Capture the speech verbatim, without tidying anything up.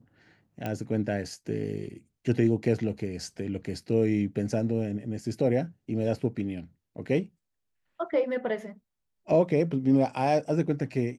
Haz de cuenta, este, yo te digo qué es lo que, este, lo que estoy pensando en, en esta historia y me das tu opinión, ¿ok? Ok, me parece. Ok, pues mira, ha- haz de cuenta que